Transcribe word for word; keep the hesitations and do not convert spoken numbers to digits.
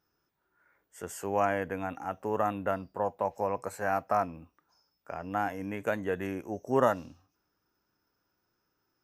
sesuai dengan aturan dan protokol kesehatan, karena ini kan jadi ukuran